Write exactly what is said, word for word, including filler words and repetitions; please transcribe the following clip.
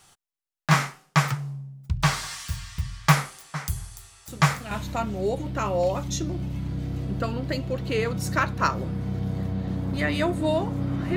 O substrato tá novo, tá ótimo, então não tem por que eu descartá-lo. E aí eu vou